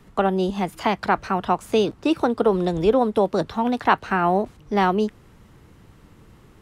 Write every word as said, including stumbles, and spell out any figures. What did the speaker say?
กรณีแฮชแท็กคลับเฮาท็อกซิกที่คนกลุ่มหนึ่งได้รวมตัวเปิดห้องในคลับเฮาแล้วมี